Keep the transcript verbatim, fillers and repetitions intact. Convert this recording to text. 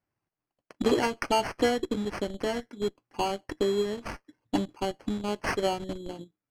They are clustered in the center with park areas and parking lots surrounding them.